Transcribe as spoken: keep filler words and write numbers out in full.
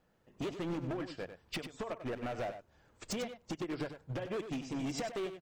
если не больше, чем сорок лет назад, в те, теперь уже далекие семидесятые,